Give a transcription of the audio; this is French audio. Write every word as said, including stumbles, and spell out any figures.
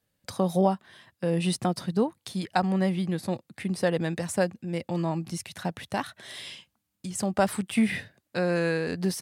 roi euh, Justin Trudeau, qui, à mon avis, ne sont qu'une seule et même personne, mais on en discutera plus tard. Ils ne sont pas foutus euh, de